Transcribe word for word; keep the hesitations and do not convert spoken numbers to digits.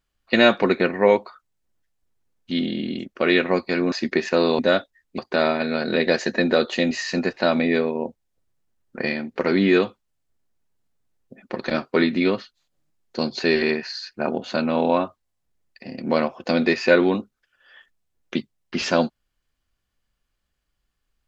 Que nada porque rock y por ahí rock y algunos sí pesado, ¿tá? Hasta en la década de setenta, ochenta y sesenta estaba medio eh, prohibido eh, por temas políticos. Entonces la bossa nova, eh, bueno, justamente ese álbum pi- pisaba un